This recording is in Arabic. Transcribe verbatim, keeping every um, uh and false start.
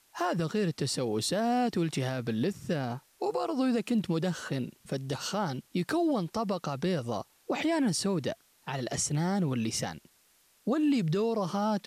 هذا غير التسوسات والتهاب اللثة. وبرضو إذا كنت مدخن فالدخان يكون طبقة بيضاء وأحيانا سوداء على الأسنان واللسان، واللي بدورها